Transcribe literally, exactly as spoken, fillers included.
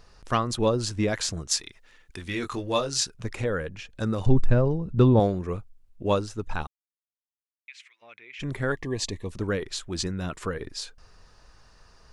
France was the excellency, the vehicle was the carriage, and the Hôtel de Londres was the palace. The laudation characteristic of the race was in that phrase.